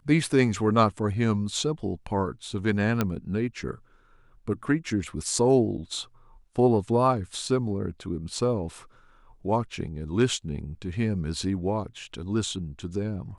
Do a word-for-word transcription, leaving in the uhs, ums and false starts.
These things were not for him simple parts of inanimate nature, but creatures with souls, full of life similar to himself, watching and listening to him as he watched and listened to them.